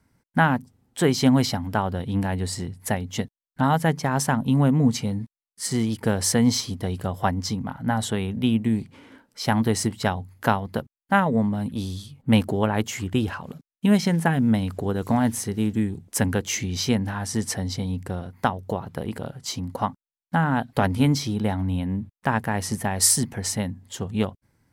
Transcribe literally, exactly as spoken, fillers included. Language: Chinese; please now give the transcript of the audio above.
那最先会想到的应该就是债券，然后再加上因为目前是一个升息的一个环境嘛，那所以利率相对是比较高的。那我们以美国来举例好了，因为现在美国的公债殖利率整个曲线它是呈现一个倒挂的一个情况，那短天期两年大概是在 百分之四 左右，